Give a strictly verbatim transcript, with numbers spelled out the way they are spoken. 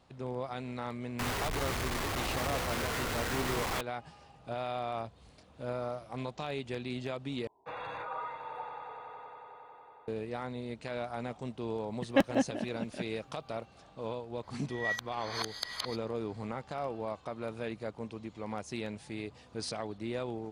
أن من أبرز الإشارات التي تدل على النتائج الإيجابية، يعني أنا كنت مسبقا سفيرا في قطر وكنت أتبعه أولروي هناك، وقبل ذلك كنت دبلوماسيا في السعودية.